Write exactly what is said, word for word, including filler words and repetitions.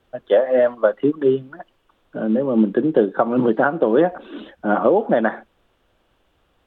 trẻ em và thiếu niên á, à, nếu mà mình tính từ không đến mười tám tuổi á, à, ở Úc này nè,